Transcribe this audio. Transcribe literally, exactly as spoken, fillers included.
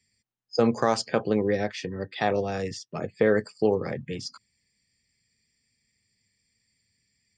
Some cross-coupling reactions are catalyzed by ferric fluoride-based.